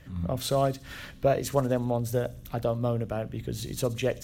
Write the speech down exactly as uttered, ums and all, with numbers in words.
mm. offside. But it's one of them ones that I don't moan about because it's objective.